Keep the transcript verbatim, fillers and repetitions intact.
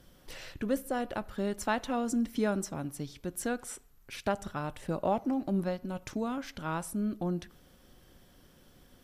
Du bist seit April zweitausendvierundzwanzig Bezirksstadtrat für Ordnung, Umwelt, Natur, Straßen und